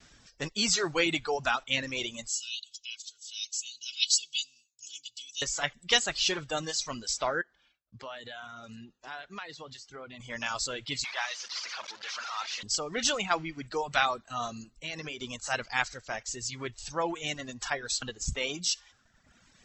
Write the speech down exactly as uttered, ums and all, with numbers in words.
an easier way to go about animating inside of After Effects, and I've actually been wanting to do this. I guess I should have done this from the start, but um, I might as well just throw it in here now so it gives you guys just a couple of different options. So originally how we would go about um, animating inside of After Effects is you would throw in an entire scene to the stage,